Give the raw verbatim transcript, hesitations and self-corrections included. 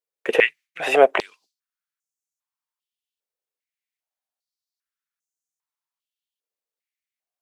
¿Cachai? No sé si me explico.